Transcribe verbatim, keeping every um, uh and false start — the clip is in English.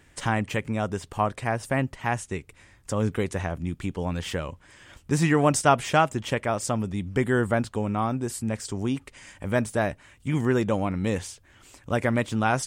time checking out this podcast, fantastic. It's always great to have new people on the show. This is your one-stop shop to check out some of the bigger events going on this next week, events that you really don't want to miss. Like I mentioned last